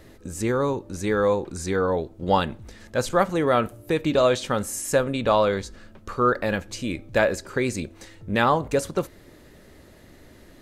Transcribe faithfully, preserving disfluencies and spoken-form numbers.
zero zero zero one. That's roughly around fifty dollars to around seventy dollars per N F T. That is crazy. Now, guess what the